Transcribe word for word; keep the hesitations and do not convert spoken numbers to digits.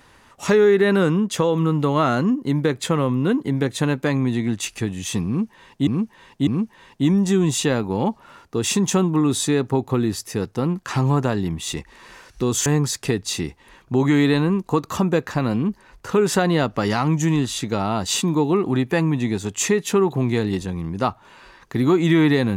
화요일에는 저 없는 동안 임백천 없는 임백천의 백뮤직을 지켜주신 임, 임, 임지훈 씨하고 또 신촌 블루스의 보컬리스트였던 강허달림 씨, 또 수행 스케치, 목요일에는 곧 컴백하는 털산이 아빠 양준일 씨가 신곡을 우리 백뮤직에서 최초로 공개할 예정입니다. 그리고 일요일에는